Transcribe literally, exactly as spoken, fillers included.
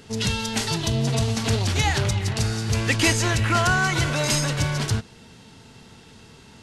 Yeah, the kids are crying.